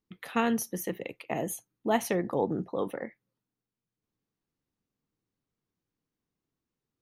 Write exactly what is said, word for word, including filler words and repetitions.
conspecific as lesser golden plover.